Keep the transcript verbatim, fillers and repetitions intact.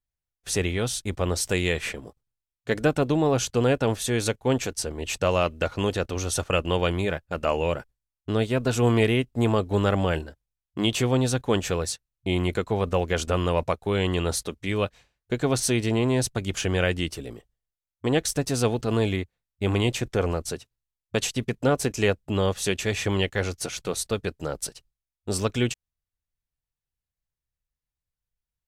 Всерьез и по-настоящему. Когда-то думала, что на этом все и закончится, мечтала отдохнуть от ужасов родного мира, от Алора. Но я даже умереть не могу нормально. Ничего не закончилось, и никакого долгожданного покоя не наступило, как и воссоединение с погибшими родителями. Меня, кстати, зовут Аннели, и мне четырнадцать. Почти пятнадцать лет, но все чаще мне кажется, что сто пятнадцать. Злоключ...